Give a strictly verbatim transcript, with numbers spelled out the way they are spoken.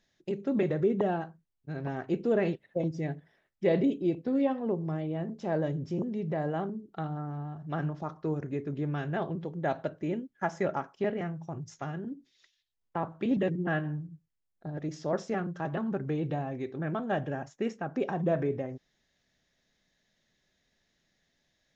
itu beda-beda. Nah, itu range-nya. Jadi itu yang lumayan challenging di dalam uh, manufaktur gitu. Gimana untuk dapetin hasil akhir yang konstan, tapi dengan uh, resource yang kadang berbeda gitu. Memang nggak drastis, tapi ada bedanya.